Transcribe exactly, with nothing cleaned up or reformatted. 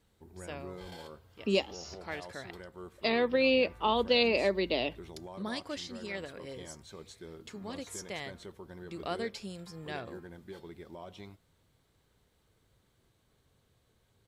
rent so, a room or yes, the card is correct. For, every you know, all day, friends. every day. There's a lot of My question right here, though, is so it's the to what extent do other do teams know you're going to be able to get lodging?